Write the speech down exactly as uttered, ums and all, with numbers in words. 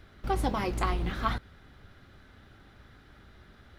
ก็สบายใจนะคะ